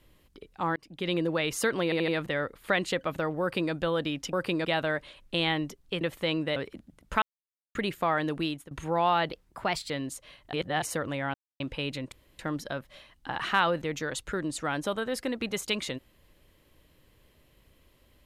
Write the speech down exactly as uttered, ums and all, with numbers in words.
aren't getting in the way, certainly of their friendship, of their working ability to working together, and in a thing that probably pretty far in the weeds. The broad questions uh, that certainly are on the same page in terms of uh, how their jurisprudence runs, although there's going to be distinction.